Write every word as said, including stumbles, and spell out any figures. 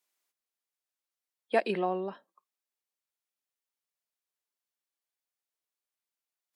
Ja ilolla.